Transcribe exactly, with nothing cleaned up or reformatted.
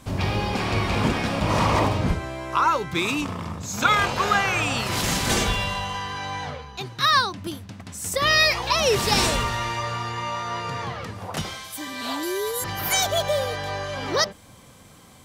I'll be Sir Blaze! And I'll be Sir A J! Look!